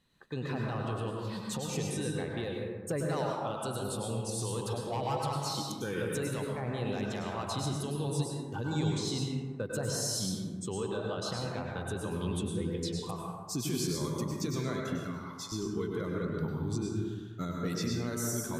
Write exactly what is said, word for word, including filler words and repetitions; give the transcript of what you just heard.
更看到就是说，从选制的改变，再到呃这种从所谓从娃娃抓起的这一种概念来讲的话，其实中共是很有心的在洗所谓的呃香港的这种民主的一个情况。是确实哦，建中刚才也提到，其实我也非常认同，就是呃北京他在思考